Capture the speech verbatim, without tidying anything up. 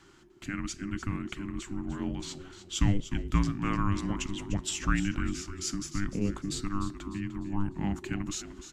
cannabis indica and cannabis ruderalis. So it doesn't matter as much as what strain it is, since they all consider to be the root of cannabis.